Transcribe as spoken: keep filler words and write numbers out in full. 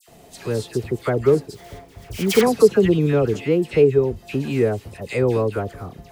with to subscribe doses. And you can also send an email to j cahill b e f at A O L dot com.